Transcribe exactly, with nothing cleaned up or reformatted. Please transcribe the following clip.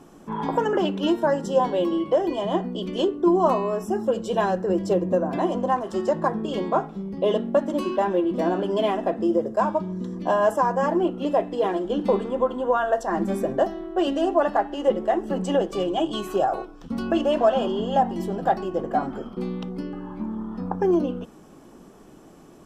അപ്പോൾ നമ്മുടെ ഇഡ്ഡലി ഫ്രൈ ചെയ്യാൻ വേണ്ടിയിട്ട് ഞാൻ ഇഡ്ഡലി ടു അവേഴ്സ് ഫ്രിഡ്ജിനകത്ത് വെച്ചെടുത്തതാണ്. എന്തിനാന്ന് വെച്ച് കഴിഞ്ഞാൽ കട്ട് ചെയ്യുമ്പോൾ എളുപ്പത്തിന് കിട്ടാൻ വേണ്ടിയിട്ടാണ്. നമ്മൾ ഇങ്ങനെയാണ് കട്ട് ചെയ്തെടുക്കുക. അപ്പം സാധാരണ ഇഡ്ഡലി കട്ട് ചെയ്യുകയാണെങ്കിൽ പൊടിഞ്ഞു പൊടിഞ്ഞു പോകാനുള്ള ചാൻസസ് ഉണ്ട്. അപ്പോൾ ഇതേപോലെ കട്ട് ചെയ്തെടുക്കാൻ ഫ്രിഡ്ജിൽ വെച്ച് കഴിഞ്ഞാൽ ഈസി ആവും. അപ്പോൾ ഇതേപോലെ എല്ലാ പീസും ഒന്ന് കട്ട് ചെയ്തെടുക്കാം നമുക്ക്. അപ്പം ഞാൻ